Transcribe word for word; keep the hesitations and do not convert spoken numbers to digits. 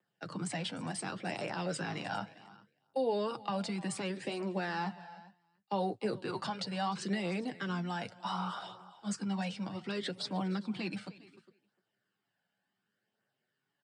a conversation with myself like eight hours earlier. Or I'll do the same thing where I'll, it'll, it'll come to the afternoon and I'm like, oh, I was going to wake him up with a blowjob this morning and I completely forgot.